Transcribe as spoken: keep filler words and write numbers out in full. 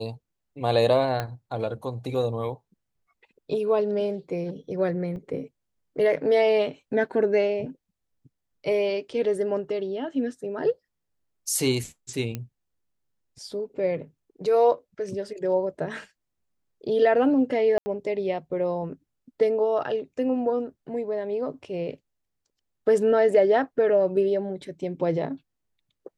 Me alegra hablar contigo de nuevo. Igualmente, igualmente. Mira, me, me acordé eh, que eres de Montería, si no estoy mal. Sí, sí. Súper. Yo, pues yo soy de Bogotá y la verdad nunca he ido a Montería, pero tengo, al- tengo un buen- muy buen amigo que pues no es de allá, pero vivió mucho tiempo allá.